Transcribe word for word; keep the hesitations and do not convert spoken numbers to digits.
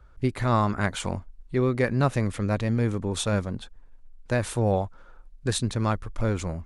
Be calm, Axel. You will get nothing from that immovable servant. Therefore, listen to my proposal.